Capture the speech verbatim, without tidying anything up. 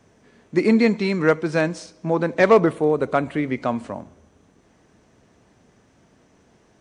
The Indian team represents more than ever before the country we come from.